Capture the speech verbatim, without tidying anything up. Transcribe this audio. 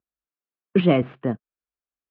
Geste.